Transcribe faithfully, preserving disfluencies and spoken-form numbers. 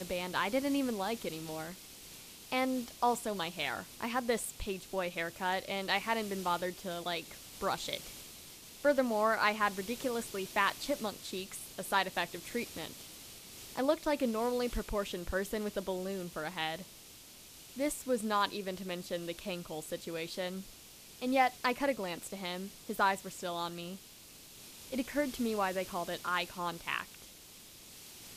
a band I didn't even like anymore. And also my hair. I had this page boy haircut, and I hadn't been bothered to, like, brush it. Furthermore, I had ridiculously fat chipmunk cheeks, a side effect of treatment. I looked like a normally proportioned person with a balloon for a head. This was not even to mention the Kankle situation. And yet, I cut a glance to him. His eyes were still on me. It occurred to me why they called it eye contact.